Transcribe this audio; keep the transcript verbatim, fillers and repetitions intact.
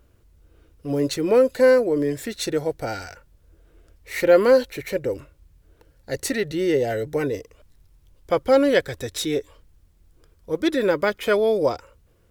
Monchimonka wɔ memfikyire hɔ paa. Hwerɛma twetwe dɔm. Atiridii yɛ yarebɔne. Papa no yɛ katakye. Obi de n'abatwɛ wowa.